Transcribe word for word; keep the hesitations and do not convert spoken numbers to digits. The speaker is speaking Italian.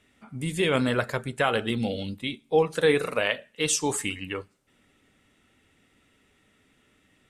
Viveva nella capitale dei monti oltre il re e suo figlio.